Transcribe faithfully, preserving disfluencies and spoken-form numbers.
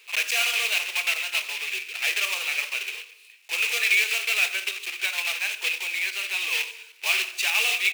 ప్రచారంలో వెనకబడ్డారనేది అర్థమవుతుంది. హైదరాబాద్ నగర పరిధిలో కొన్ని కొన్ని నియోజకవర్గాల్లో అభ్యర్థులు చురుగ్గానే ఉన్నారు, కానీ కొన్ని కొన్ని నియోజకవర్గాల్లో వాళ్ళు చాలా వీక్